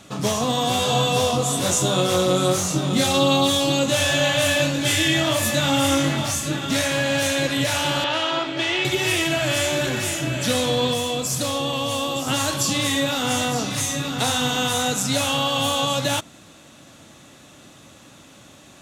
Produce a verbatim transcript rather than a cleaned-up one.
باز نسر یادت میافتم گریم میگیره جز تو هرچیم از یادم